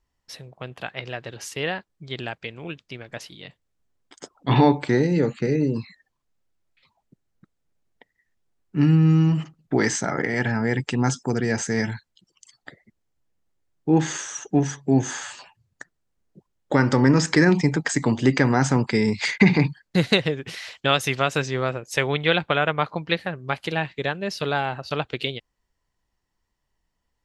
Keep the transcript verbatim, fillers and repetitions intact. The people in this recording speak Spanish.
Se encuentra en la tercera y en la penúltima casilla. Ok, ok. Mm, pues a ver, a ver, ¿qué más podría ser? Uf, uf, uf. Cuanto menos quedan, siento que se complica más, aunque... No, sí pasa, sí pasa. Según yo, las palabras más complejas, más que las grandes, son las, son las pequeñas.